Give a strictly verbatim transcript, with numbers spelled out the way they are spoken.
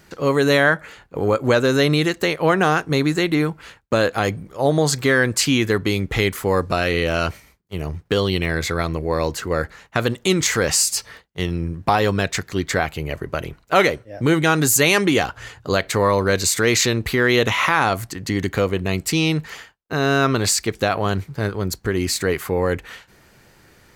over there, whether they need it they or not. Maybe they do, but I almost guarantee they're being paid for by, uh, you know, billionaires around the world who are have an interest in biometrically tracking everybody. Okay, yeah. Moving on to Zambia. Electoral registration period halved due to COVID nineteen. Uh, I'm going to skip that one. That one's pretty straightforward.